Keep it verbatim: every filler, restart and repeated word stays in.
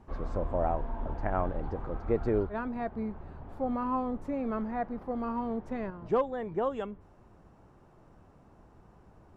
We're so far out of town and difficult to get to. I'm happy for my home team. I'm happy for my hometown. JoLynn Gilliam